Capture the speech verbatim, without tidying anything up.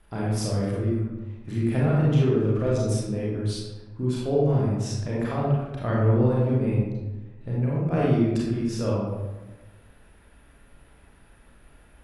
I am sorry for you, if you cannot endure the presence of neighbors whose whole minds and conduct are noble and humane, and known by you to be so.